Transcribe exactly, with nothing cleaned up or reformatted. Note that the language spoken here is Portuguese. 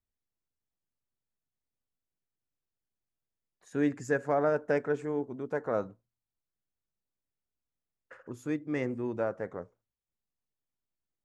Suíte que você fala é teclas do, do teclado. O suíte mesmo do, da tecla.